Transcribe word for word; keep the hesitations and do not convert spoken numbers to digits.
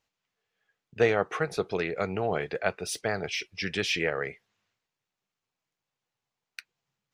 They are principally annoyed at the Spanish judiciary.